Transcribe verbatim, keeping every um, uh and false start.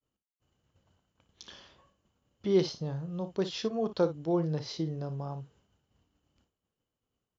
Песня "Ну почему так больно сильно, мам?"